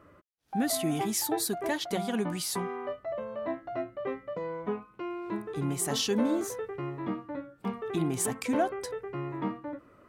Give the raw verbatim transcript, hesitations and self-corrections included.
Monsieur Hérisson se cache derrière le buisson. Il met sa chemise, il met sa culotte,